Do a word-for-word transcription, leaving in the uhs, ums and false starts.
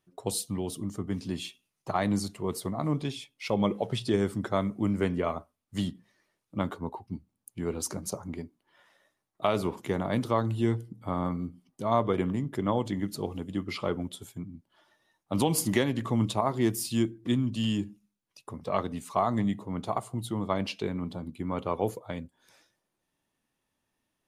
kostenlos, unverbindlich deine Situation an und ich schau mal, ob ich dir helfen kann und wenn ja, wie. Und dann können wir gucken, wie wir das Ganze angehen. Also gerne eintragen hier, ähm, da bei dem Link, genau, den gibt es auch in der Videobeschreibung zu finden. Ansonsten gerne die Kommentare jetzt hier in die, die Kommentare, die Fragen in die Kommentarfunktion reinstellen und dann gehen wir darauf ein.